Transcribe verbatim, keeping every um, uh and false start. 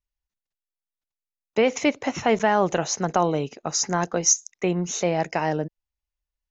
Beth fydd pethau fel dros Nadolig os nag oes dim lle ar gael ynddynt?